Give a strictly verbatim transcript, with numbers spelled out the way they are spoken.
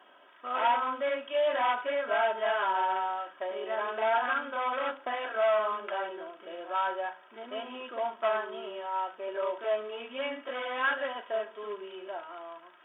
donde quiera que vaya, se irán ladrando los perros, y no te vaya de mi compañía, que lo que en mi vientre ha de ser tu vida.